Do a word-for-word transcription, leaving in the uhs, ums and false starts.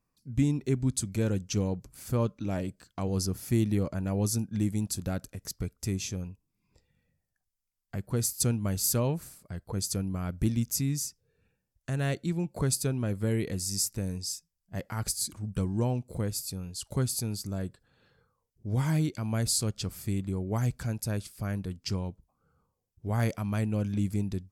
being able to get a job felt like I was a failure and I wasn't living to that expectation. I questioned myself, I questioned my abilities, and I even questioned my very existence. I asked the wrong questions, questions like, why am I such a failure? Why can't I find a job? Why am I not living the